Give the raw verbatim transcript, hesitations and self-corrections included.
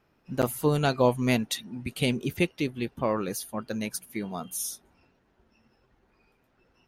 The Phouna government became effectively powerless for the next few months.